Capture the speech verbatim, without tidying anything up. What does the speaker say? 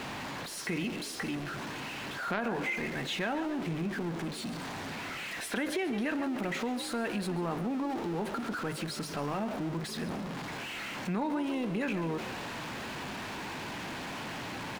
Скрип-скрип. Хорошее начало великого пути. Стратег Герман прошелся из угла в угол, ловко подхватив со стола кубок с вином. Новое бежевое